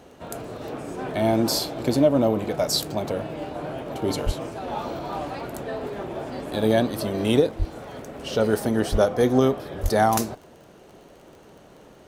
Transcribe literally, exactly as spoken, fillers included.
And because you never know when you get that splinter, tweezers. And again, if you need it, shove your fingers to that big loop, down,